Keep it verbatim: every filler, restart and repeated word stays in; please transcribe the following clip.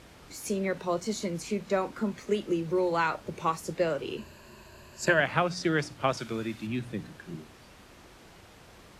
senior politicians who don't completely rule out the possibility. Sarah, how serious a possibility do you think a coup is?